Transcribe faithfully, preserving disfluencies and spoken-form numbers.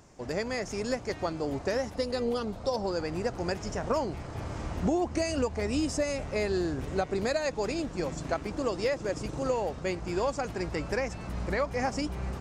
Déjenme decirles que cuando ustedes tengan un antojo de venir a comer chicharrón, busquen lo que dice el, la primera de Corintios, capítulo diez, versículo veintidós al treinta y tres. Creo que es así.